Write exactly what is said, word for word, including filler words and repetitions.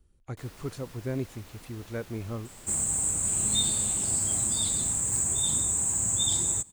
I could put up with anything if you would let me home.